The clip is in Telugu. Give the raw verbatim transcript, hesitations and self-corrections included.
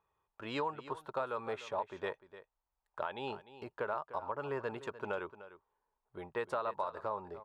ప్రీ ఓన్డ్ పుస్తకాలు అమ్మే షాప్ ఇదే, కానీ ఇక్కడ అమ్మడం లేదని చెప్తున్నారు. వింటే చాలా బాధగా ఉంది.